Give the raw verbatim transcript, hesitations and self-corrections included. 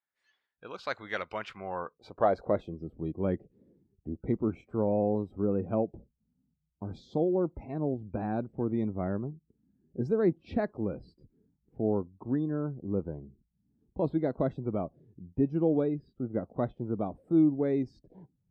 It looks like we got a bunch more surprise questions this week, like, do paper straws really help? Are solar panels bad for the environment? Is there a checklist for greener living? Plus, we got questions about digital waste. We've got questions about food waste,